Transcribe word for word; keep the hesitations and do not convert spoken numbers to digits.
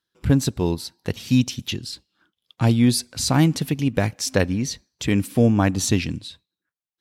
principles that he teaches. I use scientifically backed studies to inform my decisions.